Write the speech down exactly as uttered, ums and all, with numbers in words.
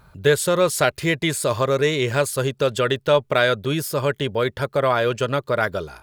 ଦେଶର ଷାଠିଏଟି ସହରରେ ଏହା ସହିତ ଜଡ଼ିତ ପ୍ରାୟ ଦୁଇଶହଟି ବୈଠକର ଆୟୋଜନ କରାଗଲା ।